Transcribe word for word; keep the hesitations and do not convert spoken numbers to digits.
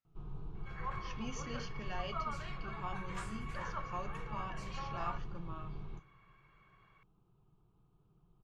Schließlich geleitet die Harmonie das Brautpaar ins Schlafgemach.